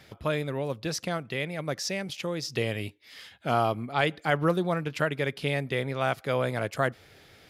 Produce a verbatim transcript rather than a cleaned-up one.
playing the role of Discount Danny. I'm like, Sam's Choice Danny. Um, I, I really wanted to try to get a canned Danny laugh going, and I tried